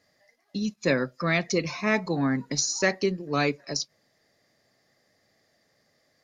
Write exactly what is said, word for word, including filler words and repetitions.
Aether granted Hagorn a second life as